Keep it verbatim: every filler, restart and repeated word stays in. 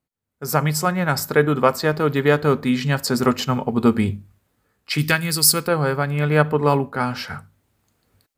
Zamyslenie na stredu dvadsiateho deviateho týždňa v cezročnom období. Čítanie zo svätého Evanjelia podľa Lukáša.